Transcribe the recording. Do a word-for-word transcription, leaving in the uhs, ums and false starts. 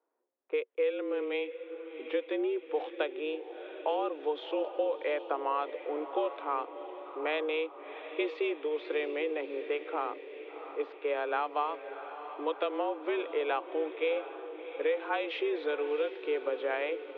کہ علم میں جتنی پختگی اور وثوق و اعتماد ان کو تھا میں نے کسی دوسرے میں نہیں دیکھا۔ اس کے علاوہ متمول علاقوں کے رہائشی ضرورت کے بجائے